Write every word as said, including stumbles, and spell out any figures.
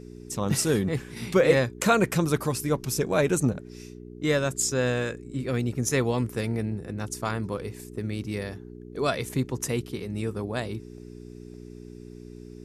time soon. But yeah. It kind of comes across the opposite way, doesn't it? Yeah, that's, uh, I mean, you can say one thing and, and that's fine, but if the media, well, if people take it in the other way,